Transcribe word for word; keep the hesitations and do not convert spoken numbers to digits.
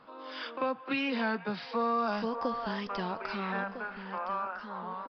what we had before. Vocalfy dot com